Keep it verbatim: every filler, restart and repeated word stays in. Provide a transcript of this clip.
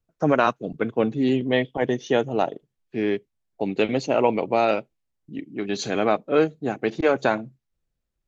ธรรมดาผมเป็นคนที่ไม่ค่อยได้เที่ยวเท่าไหร่คือผมจะไม่ใช่อารมณ์แบบว่าอยู่อยู่เฉยๆแล้วแบบเอออยากไปเที่ยวจัง